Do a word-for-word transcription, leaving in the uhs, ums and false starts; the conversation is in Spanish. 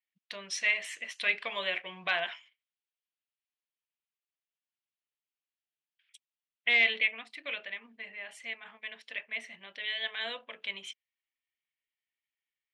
Entonces estoy como derrumbada. El diagnóstico lo tenemos desde hace más o menos tres meses. No te había llamado porque ni